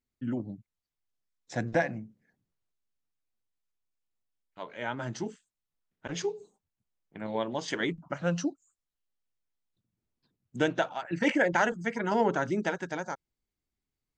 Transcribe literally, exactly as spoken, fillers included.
لهم صدقني. طب يا عم هنشوف هنشوف يعني هو الماتش بعيد ما احنا هنشوف. ده انت الفكره، انت عارف الفكره ان هم متعادلين ثلاثة ثلاثة